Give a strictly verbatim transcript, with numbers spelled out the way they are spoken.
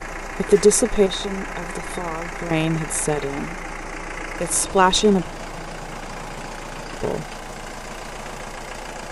But the dissipation of the fogged rain had set in, its splashing about.